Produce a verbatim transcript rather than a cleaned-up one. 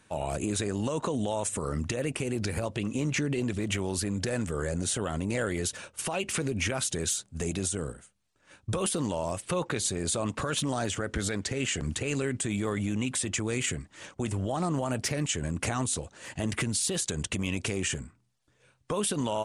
Law is a local law firm dedicated to helping injured individuals in Denver and the surrounding areas fight for the justice they deserve. Boson Law focuses on personalized representation tailored to your unique situation, with one-on-one attention and counsel and consistent communication. Boson Law